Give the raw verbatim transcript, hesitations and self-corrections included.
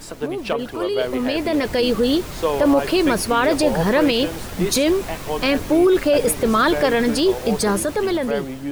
बिल्कुल उमेद न कई हुई त मूंखे मसवाड़ जे घर में जिम ऐं पूल खे इस्तेमाल करण जी इजाज़त मिलंदी।